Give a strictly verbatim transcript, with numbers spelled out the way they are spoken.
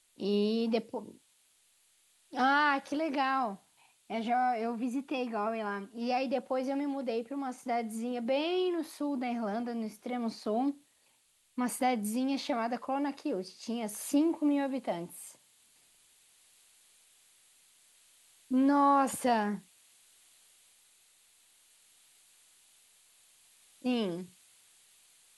E depois. Ah, que legal! Eu já eu visitei Galway lá. E aí depois eu me mudei para uma cidadezinha bem no sul da Irlanda, no extremo sul. Uma cidadezinha chamada Clonakilty. Tinha cinco mil habitantes. Nossa! Sim.